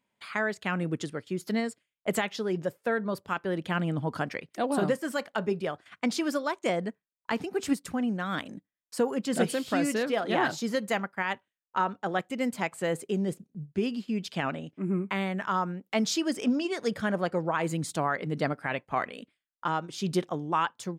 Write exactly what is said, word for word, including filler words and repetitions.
Harris County, which is where Houston is, it's actually the third most populated county in the whole country. Oh, wow. So this is like a big deal. And she was elected, I think, when she was twenty-nine. So it's just That's a impressive. huge deal. Yeah. yeah, she's a Democrat, um, elected in Texas in this big, huge county. Mm-hmm. And um, and she was immediately kind of like a rising star in the Democratic Party. Um, she did a lot to